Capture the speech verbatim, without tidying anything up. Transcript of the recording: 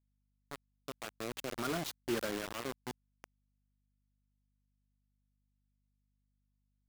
hermana Sierra llamado